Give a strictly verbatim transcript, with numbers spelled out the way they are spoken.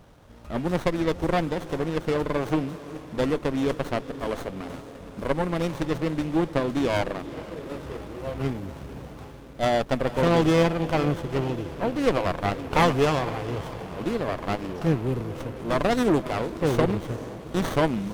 amb una sèrie de corrandes que venia a fer el resum d'allò que havia passat a la setmana. Ramon Manent, sigues benvingut al Dia Horra. Igualment. Uh, Te'n recordes? El Dia Horra encara no sé què vol dir. El Dia de la Ràdio. Ah, el Dia de la Ràdio. El Dia de la Ràdio. Que burro. La ràdio local som i som